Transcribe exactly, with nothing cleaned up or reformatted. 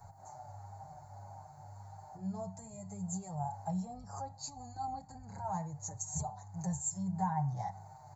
Но ты это дело, а я не хочу, нам это нравится. Все, до свидания.